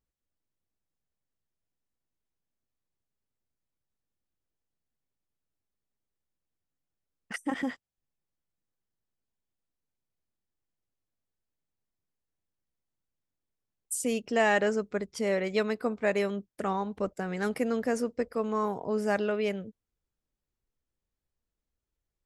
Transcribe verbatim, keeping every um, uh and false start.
Sí, claro, súper chévere. Yo me compraría un trompo también, aunque nunca supe cómo usarlo bien.